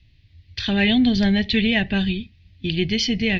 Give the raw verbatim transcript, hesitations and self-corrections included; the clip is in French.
Travaillant dans un atelier à Paris, il est décédé à